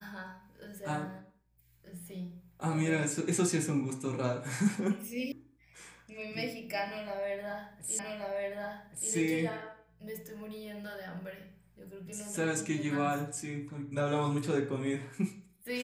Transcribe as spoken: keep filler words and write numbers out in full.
Ajá, o Ah, sea, sí, ah, mira, eso, eso sí es un gusto raro. sí, muy mexicano la verdad, y no la verdad, y de hecho Sí, ya me estoy muriendo de hambre, yo creo que no sabes que yo termino más. igual, sí, hablamos mucho de comida. Sí,